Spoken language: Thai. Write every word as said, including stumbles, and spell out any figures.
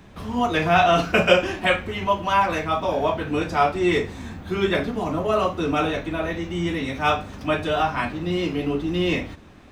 โคตรเลยฮะแฮปปี้มากๆเลยครับต้องบอกว่าเป็นมื้อเช้าที่คืออย่างที่บอกนะว่าเราตื่นมาเราอยากกินอะไรดีๆอะไรอย่างเงี้ยครับมาเจออาหารที่นี่เมนูที่นี่